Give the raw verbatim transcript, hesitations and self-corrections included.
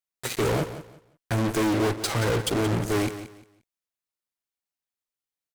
here, and they were tired when they